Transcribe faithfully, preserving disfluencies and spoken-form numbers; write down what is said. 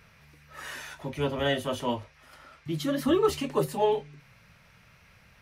呼吸は止めないようにしましょう。一応ね、反り腰結構質問